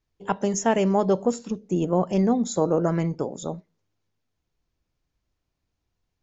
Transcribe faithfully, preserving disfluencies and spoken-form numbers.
a pensare in modo costruttivo e non solo lamentoso.